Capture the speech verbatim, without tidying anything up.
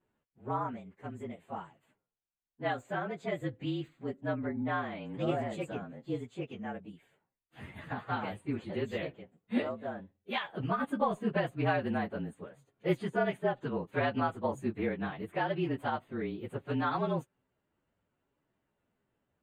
Ramen comes in at five. Now, Samich has a beef with number nine. He has a chicken. Samich. He has a chicken, not a beef. I see what you did there. Chicken. Well done. Yeah, matzo ball soup has to be higher than ninth on this list. It's just unacceptable to have matzo ball soup here at nine. It's got to be in the top three. It's a phenomenal...